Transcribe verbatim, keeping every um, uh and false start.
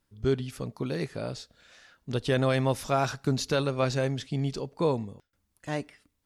buddy van collega's. Omdat jij nou eenmaal vragen kunt stellen waar zij misschien niet op komen. Kijk,